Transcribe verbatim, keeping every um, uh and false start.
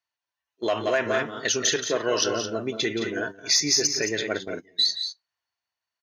L'emblema és un cercle rosa amb la mitja lluna i sis estrelles vermelles.